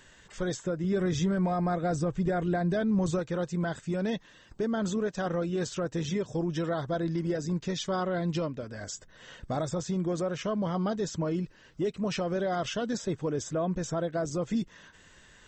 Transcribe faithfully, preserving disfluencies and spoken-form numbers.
فرستادی رژیم معمر قذافی در لندن مذاکراتی مخفیانه به منظور طراحی استراتژی خروج رهبر لیبی از این کشور انجام داده است. بر اساس این گزارش‌ها محمد اسماعیل، یک مشاور ارشد سیف الاسلام پسر قذافی،